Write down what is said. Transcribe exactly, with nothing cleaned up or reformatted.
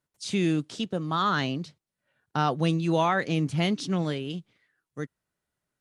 to keep in mind uh, when you are intentionally